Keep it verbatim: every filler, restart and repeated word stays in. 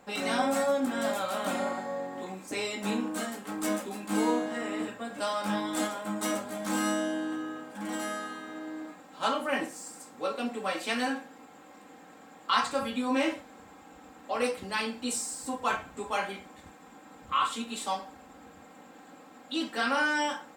जाना तुमसे मिलकर तुमको है बताना। Hello friends, welcome to my channel. आज का वीडियो में और एक नाइंटीज़ सुपर डुपर हिट आशिकी सॉन्ग। ये गाना